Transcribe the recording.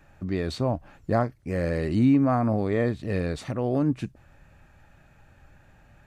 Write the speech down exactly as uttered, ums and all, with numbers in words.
비해서 약 이만 호의 새로운 주